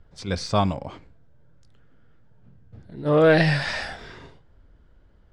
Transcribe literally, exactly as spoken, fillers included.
sille sanoa? No ei.